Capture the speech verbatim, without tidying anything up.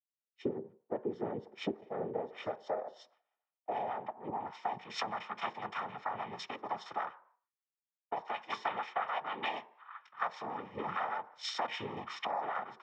She represents she created success. And we want to thank you so much for taking the time to finally speak with us today. Well, thank you so much for having me. Absolutely, you have such a unique story.